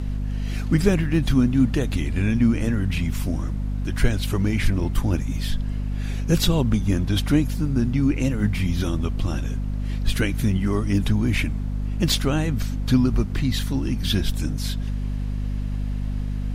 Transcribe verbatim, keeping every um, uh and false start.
We've entered into a new decade and a new energy form, the transformational twenties. Let's all begin to strengthen the new energies on the planet, strengthen your intuition, and strive to live a peaceful existence.